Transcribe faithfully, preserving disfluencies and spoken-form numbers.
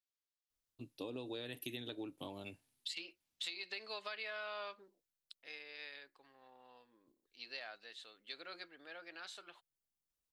Todos los hueones que tienen la culpa, weón. Sí, sí, tengo varias eh, como ideas de eso. Yo creo que primero que nada son los